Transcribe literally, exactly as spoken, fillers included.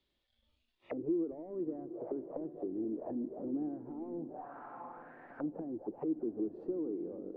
And he would always ask the first question, and, and no matter how sometimes the papers were silly or